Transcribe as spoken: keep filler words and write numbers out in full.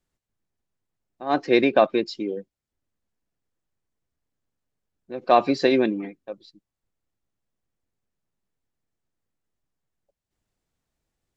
हाँ, थेरी काफी अच्छी है। मतलब काफी सही बनी है तब से।